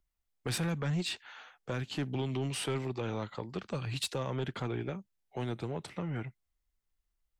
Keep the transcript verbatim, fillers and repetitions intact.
Mesela ben hiç, belki bulunduğumuz serverda alakalıdır da, hiç daha Amerikalıyla oynadığımı hatırlamıyorum.